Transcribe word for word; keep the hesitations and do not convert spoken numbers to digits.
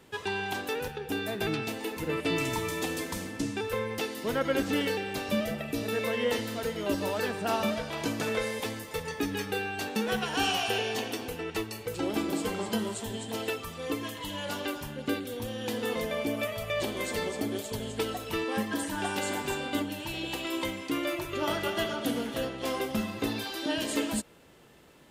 Buon appetito, e poi faremo favorezza. Yo no sé cómo decirte que te quiero, que te quiero. Yo no sé cómo decirte cuando estás junto a mí. Yo no tengo miedo al viento, eres